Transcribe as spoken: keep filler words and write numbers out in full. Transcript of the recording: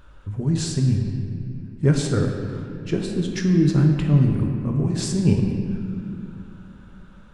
A voice singing. Yes, sir, just as true as I'm telling you, a voice singing.